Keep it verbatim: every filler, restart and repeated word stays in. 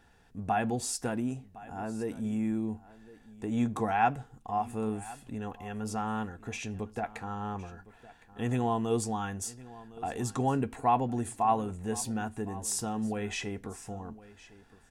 Bible study uh, that you that you grab off of you know Amazon or Christian book dot com or anything along those lines uh, is going to probably follow this method in some way, shape, or form.